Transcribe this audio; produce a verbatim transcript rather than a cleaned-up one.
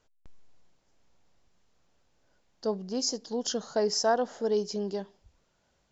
топ десять лучших хайсаров в рейтинге